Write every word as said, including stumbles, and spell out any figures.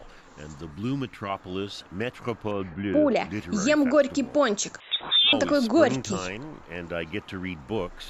Пуля. Ем горький пончик. Он такой горький.